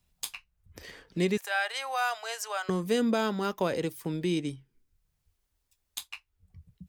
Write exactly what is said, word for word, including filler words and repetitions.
Nilizaliwa mwezi wa Novemba mwaka wa elfu mbili.